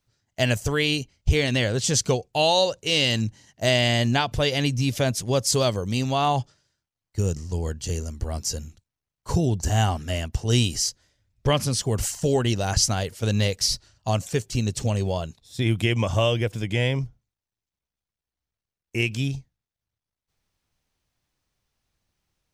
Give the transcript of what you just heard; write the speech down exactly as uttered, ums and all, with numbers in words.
and a three here and there. Let's just go all in and not play any defense whatsoever. Meanwhile, good Lord, Jalen Brunson, cool down, man, please. Brunson scored forty last night for the Knicks on fifteen to twenty-one. See who gave him a hug after the game? Iggy.